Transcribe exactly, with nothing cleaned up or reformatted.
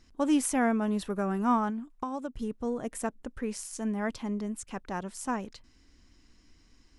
While these ceremonies were going on, all the people except the priests and their attendants kept out of sight.